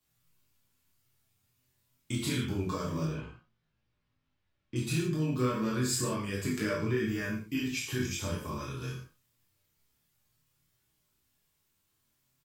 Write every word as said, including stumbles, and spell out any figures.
İtil Bulqarları İtil Bulqarları İslamiyyəti qəbul edən ilk türk tayfalarıdır.